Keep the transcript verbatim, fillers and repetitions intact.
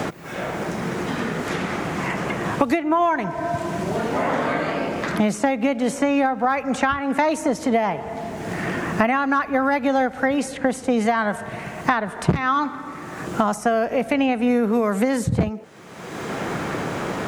Well, good morning. Good morning. It's so good to see your bright and shining faces today. I know I'm not your regular priest. Christy's out of out of town. Uh, so if any of you who are visiting